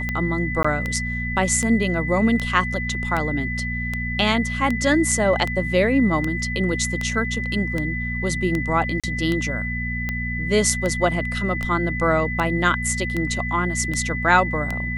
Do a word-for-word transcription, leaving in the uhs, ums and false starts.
among boroughs by sending a Roman Catholic to Parliament, and had done so at the very moment in which the Church of England was being brought into danger. This was what had come upon the borough by not sticking to honest Mister Browborough.